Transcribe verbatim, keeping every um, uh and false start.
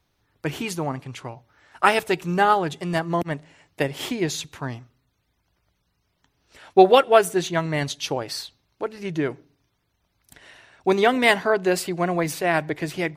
But he's the one in control. I have to acknowledge in that moment that he is supreme. Well, what was this young man's choice? What did he do? When the young man heard this, he went away sad because he had